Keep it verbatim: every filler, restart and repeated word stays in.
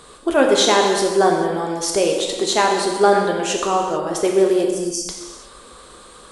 What are the shadows of London on the stage to the shadows of London or Chicago as they really exist?